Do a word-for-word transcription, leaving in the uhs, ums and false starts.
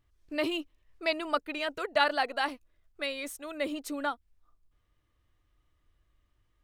ਨਹੀਂ! ਮੈਨੂੰ ਮੱਕੜੀਆਂ ਤੋਂ ਡਰ ਲੱਗਦਾ ਹੈ। ਮੈਂ ਇਸ ਨੂੰ ਨਹੀਂ ਛੂਹਣਾ।